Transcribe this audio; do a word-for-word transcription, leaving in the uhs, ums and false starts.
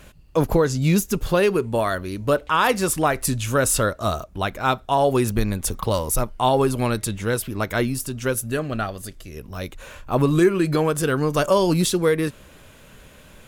of course, used to play with Barbie, but I just like to dress her up. Like, I've always been into clothes. I've always wanted to dress people. Like, I used to dress them when I was a kid. Like, I would literally go into their rooms like, oh, you should wear this.